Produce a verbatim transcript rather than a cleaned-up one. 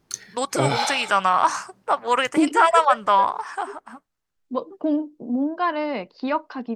노트북 아, 공책이잖아. 나 모르겠다. 힌트 하나만 더. 뭐, 공, 뭔가를 기억하기